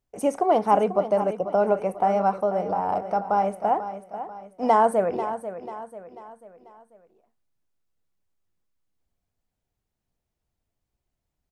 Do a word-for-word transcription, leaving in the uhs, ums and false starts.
Si es como en Harry Potter, de que todo lo que está debajo de la capa esta, nada se vería.